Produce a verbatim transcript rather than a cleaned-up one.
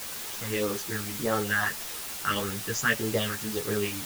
and it was going to be beyond that. Um, the sniping damage isn't really